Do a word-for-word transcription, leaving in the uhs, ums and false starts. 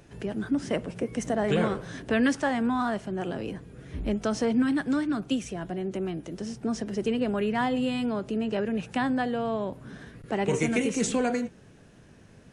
Piernas, no sé, pues qué, qué estará de claro. moda. Pero no está de moda defender la vida. Entonces no es, no es noticia aparentemente. Entonces no sé, pues se tiene que morir alguien o tiene que haber un escándalo para que sea noticia. Porque creen que solamente